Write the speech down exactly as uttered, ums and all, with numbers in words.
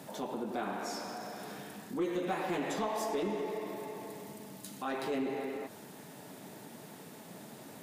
top of the bounce. With the backhand topspin, I can